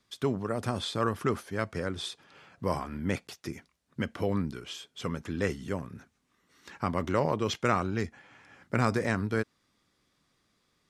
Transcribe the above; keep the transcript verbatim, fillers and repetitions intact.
Stora tassar och fluffiga päls var han mäktig, med pondus som ett lejon. Han var glad och sprallig, men hade ändå ett